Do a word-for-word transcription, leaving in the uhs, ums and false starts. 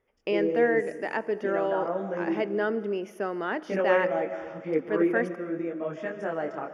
And third, is, the you know, not epidural uh, had only numbed me so much in a way that like, okay, for the breathing first through the emotions as I talk